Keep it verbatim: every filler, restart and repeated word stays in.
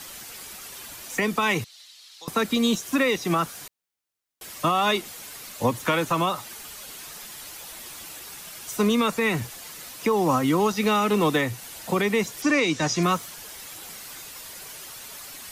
先輩、お先に失礼します。はーい、お疲れ様。すみません。今日は用事があるので、これで失礼いたします。